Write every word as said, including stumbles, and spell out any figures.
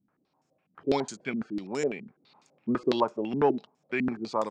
points to Tennessee winning. It's like the little things inside of